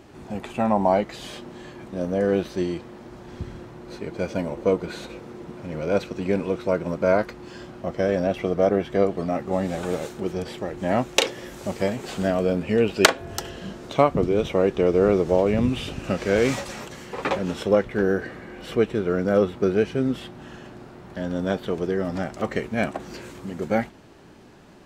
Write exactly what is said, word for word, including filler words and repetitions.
external mics, and there is the, see if that thing will focus. Anyway, that's what the unit looks like on the back. Okay, and that's where the batteries go. We're not going there with this right now. Okay, so now then here's the top of this right there. There are the volumes. Okay, and the selector switches are in those positions, and then that's over there on that. Okay, now let me go back.